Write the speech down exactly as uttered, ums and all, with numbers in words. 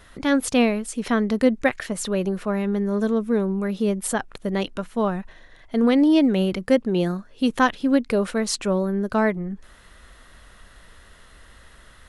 Downstairs, he found a good breakfast waiting for him in the little room where he had slept the night before, and when he had made a good meal, he thought he would go for a stroll in the garden.